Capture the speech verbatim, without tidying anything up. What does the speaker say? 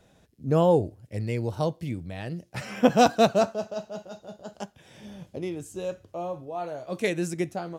No, and they will help you, man. I need a sip of water. Okay, this is a good time.